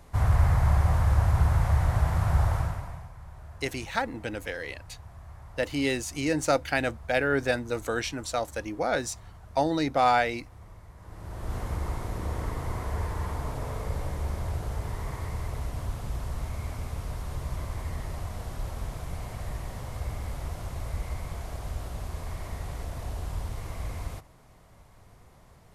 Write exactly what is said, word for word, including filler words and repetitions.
if he hadn't been a variant, that he is he ends up kind of better than the version of self that he was, only by